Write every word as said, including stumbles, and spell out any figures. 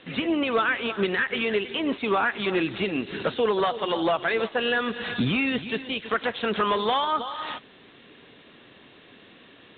Rasulullah sallallahu alaihi wasallam used to seek protection from Allah